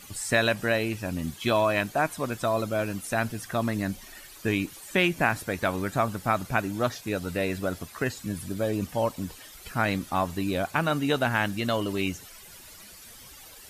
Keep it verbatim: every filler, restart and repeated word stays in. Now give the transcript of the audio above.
celebrate and enjoy, and that's what it's all about. And Santa's coming, and the faith aspect of it. We were talking to Father Paddy Rush the other day as well. For Christians, it's a very important time of the year. And on the other hand, you know, Louise,